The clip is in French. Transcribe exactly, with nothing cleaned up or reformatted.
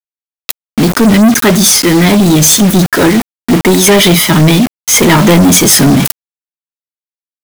L'économie traditionnelle y est sylvicole, le paysage est fermé, c'est l'Ardenne et ses sommets.